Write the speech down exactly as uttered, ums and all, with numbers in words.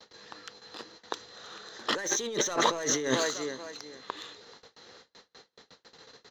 Гостиница Абхазия.